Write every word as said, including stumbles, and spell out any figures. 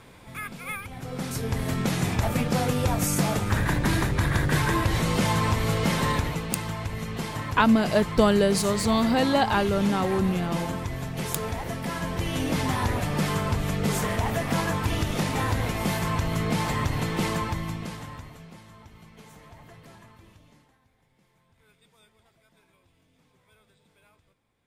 Ame etɔ̃ le zɔzɔm hele alɔ na wo nɔewo.